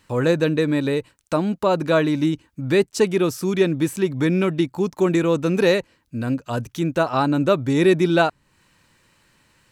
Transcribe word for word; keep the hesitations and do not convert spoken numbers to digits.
ಹೊಳೆ ದಂಡೆ ಮೇಲೆ ತಂಪಾದ್ ಗಾಳಿಲಿ ಬೆಚ್ಚಗಿರೋ ಸೂರ್ಯನ್ ಬಿಸ್ಲಿಗ್ ಬೆನ್ನೊಡ್ಡಿ ಕೂತ್ಕೊಂಡಿರೋದಂದ್ರೆ ನಂಗ್ ಅದ್ಕಿಂತ ಆನಂದ ಬೇರೆದಿಲ್ಲ.